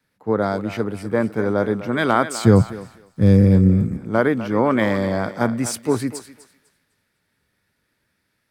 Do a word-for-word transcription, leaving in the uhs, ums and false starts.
ancora vicepresidente della Regione Lazio, ehm, la Regione a, a disposizione